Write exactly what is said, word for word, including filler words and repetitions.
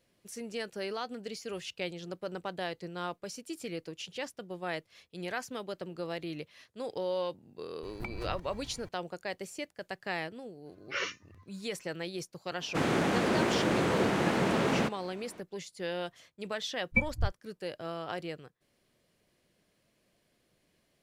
инцидента. И ладно, дрессировщики, они же нападают и на посетителей, это очень часто бывает, и не раз мы об этом говорили. Ну, э, обычно там какая-то сетка такая, ну, если она есть, то хорошо. Иногда в Шеме очень мало места, площадь э, небольшая, просто открытая э, арена.